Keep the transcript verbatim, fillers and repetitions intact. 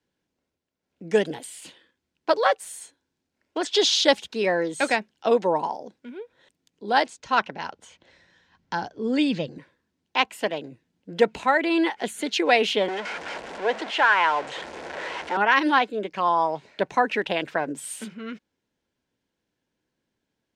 goodness. But let's let's just shift gears okay. overall. Mm-hmm. Let's talk about uh, leaving, exiting, departing a situation with a child, and what I'm liking to call departure tantrums. Mm-hmm.